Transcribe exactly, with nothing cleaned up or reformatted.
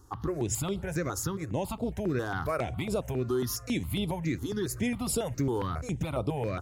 a promoção e preservação de nossa cultura. Parabéns a todos e viva o Divino Espírito Santo, Imperador.